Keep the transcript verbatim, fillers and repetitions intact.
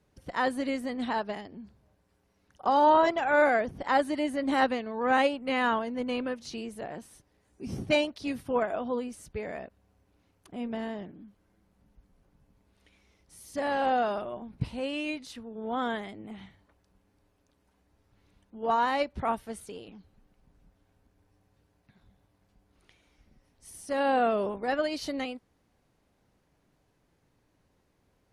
as it is in heaven. On earth as it is in heaven right now in the name of Jesus. We thank you for it, Holy Spirit. Amen. So, page one. Why prophecy? So, Revelation nineteen.